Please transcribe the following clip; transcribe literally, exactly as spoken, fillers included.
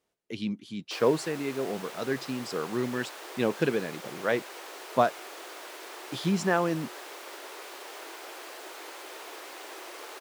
he he chose San Diego over other teams. There are rumors, you know, it could have been anybody, right? But he's now in